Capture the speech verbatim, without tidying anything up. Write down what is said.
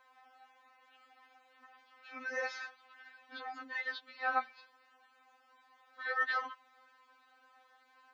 This is me up. Never know.